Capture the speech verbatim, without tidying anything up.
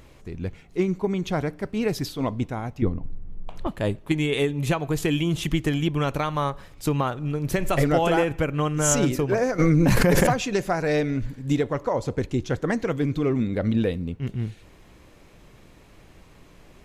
stelle e incominciare a capire se sono abitati o no. Ok, quindi eh, diciamo questo è l'incipit del libro, una trama insomma n- senza è spoiler tra... per non sì, insomma... eh, è facile fare dire qualcosa perché certamente è un'avventura lunga, millenni. Mm-mm.